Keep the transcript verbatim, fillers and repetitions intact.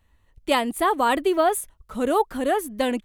त्यांचा वाढदिवस खरोखरच दणका